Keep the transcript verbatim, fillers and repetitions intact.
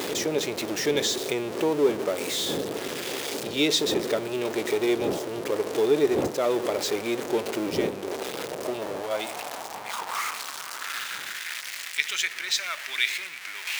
e instituciones en todo el país. Y ese es el camino que queremos junto a los poderes del Estado para seguir construyendo un Uruguay mejor. Esto se expresa, por ejemplo,